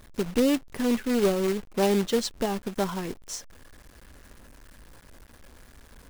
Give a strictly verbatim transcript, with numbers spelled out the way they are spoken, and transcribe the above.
The big country road ran just back of the heights.